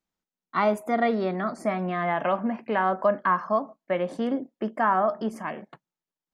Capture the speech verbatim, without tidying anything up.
A este relleno se añade arroz mezclado con ajo, perejil picado y sal.